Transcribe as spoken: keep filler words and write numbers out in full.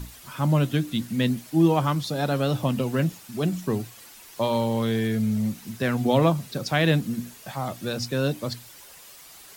hamrende dygtig, men udover ham, så er der været Hunter Renfrow og øhm, Darren Waller til tight enden har været skadet, og